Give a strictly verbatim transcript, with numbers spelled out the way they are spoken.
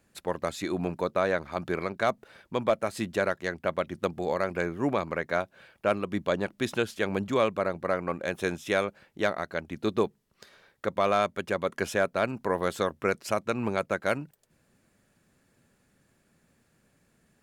Transportasi umum kota yang hampir lengkap membatasi jarak yang dapat ditempuh orang dari rumah mereka dan lebih banyak bisnis yang menjual barang-barang non-esensial yang akan ditutup. Kepala Pejabat Kesehatan Profesor Brett Sutton mengatakan,